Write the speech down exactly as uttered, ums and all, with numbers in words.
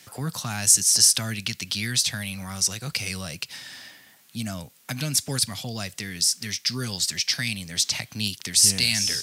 Core class, it's to start to get the gears turning where I was like, okay, like, you know, I've done sports my whole life. There's there's drills, there's training, there's technique, there's yes. standard.